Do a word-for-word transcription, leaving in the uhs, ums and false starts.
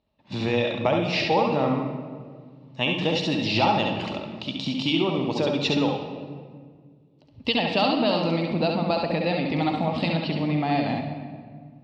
ובא לי לשאול גם, האם טרש זה ז'אנר בכלל? כי, כי כאילו אני רוצה להגיד שלא. תראה, אפשר לדבר על זה מנקודת מבט אקדמית, אם אנחנו הולכים לכיוונים האלה.